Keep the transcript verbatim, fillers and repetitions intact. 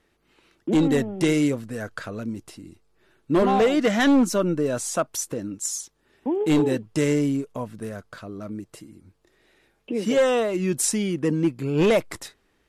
mm. in the day of their calamity, nor no. laid hands on their substance mm. in the day of their calamity. Jesus. Here you'd see the neglect